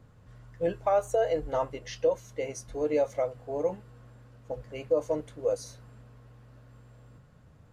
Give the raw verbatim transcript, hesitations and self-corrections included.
Grillparzer entnahm den Stoff der "Historia Francorum" von Gregor von Tours.